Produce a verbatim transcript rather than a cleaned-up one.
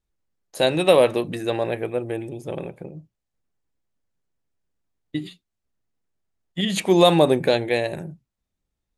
Sende de vardı o bir zamana kadar, belli bir zamana kadar. Hiç, hiç kullanmadın kanka yani.